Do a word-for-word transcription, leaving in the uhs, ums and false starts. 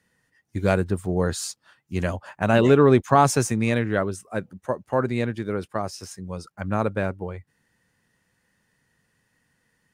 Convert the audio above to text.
you got a divorce, you know, and I literally processing the energy. I was I, part of the energy that I was processing was, I'm not a bad boy.